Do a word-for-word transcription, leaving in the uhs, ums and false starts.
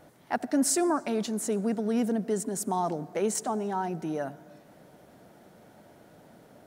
At the Consumer Agency, we believe in a business model based on the idea